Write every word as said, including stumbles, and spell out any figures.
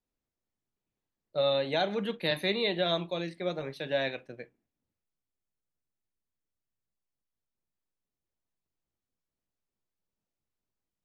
अ, यार वो जो कैफे नहीं है जहाँ हम कॉलेज के बाद हमेशा जाया करते थे।